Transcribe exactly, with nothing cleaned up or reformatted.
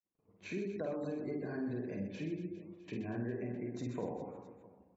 three thousand eight hundred three, three hundred eighty-four.